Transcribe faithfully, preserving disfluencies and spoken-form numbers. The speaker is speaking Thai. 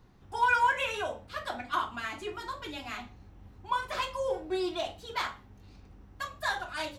กูรู้ดีอยู่ถ้าเกิดมันออกมาชีวิตมันต้องเป็นยังไงมึงจะให้กูมีเด็กที่แบบต้องเจอกับอะไร